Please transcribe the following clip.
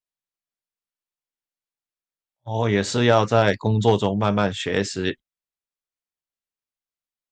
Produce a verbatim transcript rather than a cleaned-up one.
哦，也是要在工作中慢慢学习。